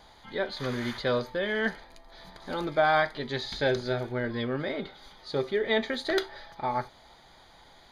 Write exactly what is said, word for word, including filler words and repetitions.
Yep, some other details there. And on the back, it just says uh, where they were made. So if you're interested, uh,